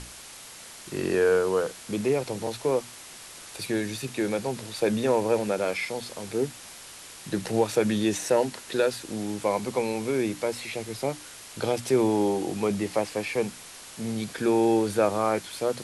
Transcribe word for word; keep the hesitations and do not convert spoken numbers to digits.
Et heu, ouais. Mais d'ailleurs, tu en penses quoi? Parce que je sais que maintenant pour s'habiller en vrai, on a la chance un peu de pouvoir s'habiller simple, classe ou enfin un peu comme on veut et pas si cher que ça, grâce tu sais au au mode des fast fashion, Uniqlo, Zara et tout ça.